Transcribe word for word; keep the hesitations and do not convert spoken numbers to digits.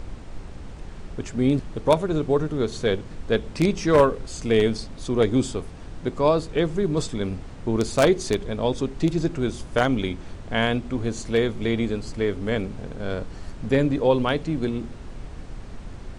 which means the Prophet is reported to have said that teach your slaves Surah Yusuf, because every Muslim who recites it and also teaches it to his family and to his slave ladies and slave men, uh, then the Almighty will